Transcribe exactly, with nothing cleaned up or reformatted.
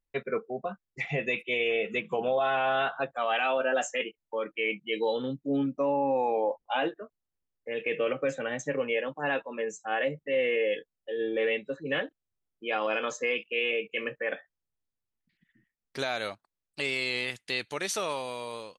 me preocupa de que de cómo va a acabar ahora la serie, porque llegó en un punto alto en el que todos los personajes se reunieron para comenzar este el evento final y ahora no sé qué, qué me espera. Claro. Eh, Este, por eso